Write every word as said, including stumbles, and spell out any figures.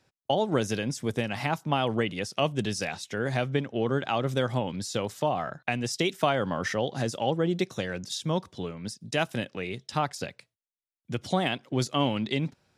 All residents within a half-mile radius of the disaster have been ordered out of their homes so far, and the state fire marshal has already declared the smoke plumes definitely toxic. The plant was owned in